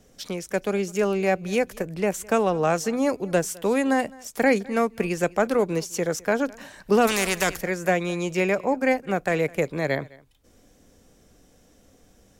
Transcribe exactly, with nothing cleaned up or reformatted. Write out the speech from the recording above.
из которой сделали объект для скалолазания, удостоена строительного приза. Подробности расскажет главный редактор издания «Неделя Огре» Наталья Кетнере.